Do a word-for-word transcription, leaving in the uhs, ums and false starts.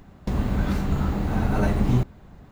อะไรนะพี่